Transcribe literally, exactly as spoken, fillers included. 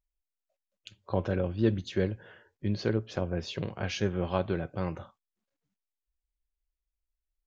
Quant à leur vie habituelle, une seule observation achèvera de la peindre.